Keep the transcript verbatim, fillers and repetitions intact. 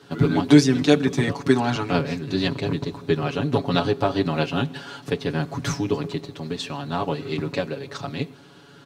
Un peu le moins deuxième tôt. câble était coupé dans la jungle. Ah ouais, le deuxième câble était coupé dans la jungle, donc on a réparé dans la jungle. En fait, il y avait un coup de foudre qui était tombé sur un arbre et, et le câble avait cramé.